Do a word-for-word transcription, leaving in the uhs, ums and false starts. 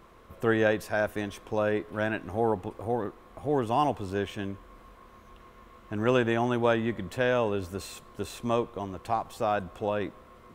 three eighths half inch plate, ran it in hor hor horizontal position, and really the only way you could tell is the, the smoke on the top side plate